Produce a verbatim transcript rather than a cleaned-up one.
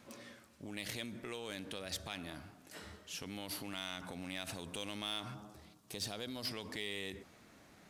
un ejemplo en toda España. Somos una comunidad autónoma que sabemos lo que